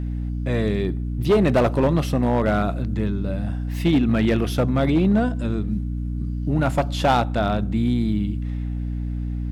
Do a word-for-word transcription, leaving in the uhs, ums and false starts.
Eh, viene dalla colonna sonora del film Yellow Submarine, eh, una facciata di